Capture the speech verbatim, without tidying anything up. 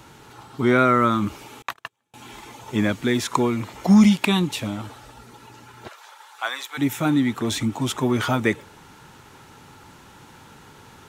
We are um, in a place called Curicancha, and it's very funny because in Cusco we have the